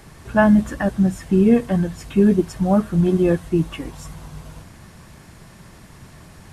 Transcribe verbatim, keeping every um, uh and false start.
planet's atmosphere and obscured its more familiar features.